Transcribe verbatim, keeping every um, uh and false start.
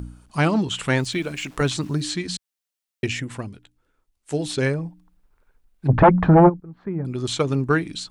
I almost fancied I should presently cease, issue from it, full sail, and take to the open sea under the southern breeze.